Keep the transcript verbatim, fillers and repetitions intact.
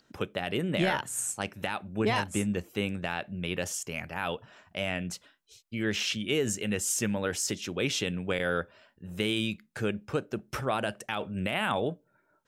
put that in there. Yes. Like that would yes. have been the thing that made us stand out. And here she is in a similar situation where they could put the product out now,